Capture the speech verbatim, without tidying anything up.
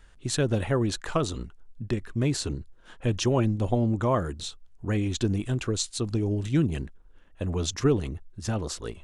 He said that Harry's cousin, Dick Mason, had joined the Home Guards, raised in the interests of the old Union, and was drilling zealously.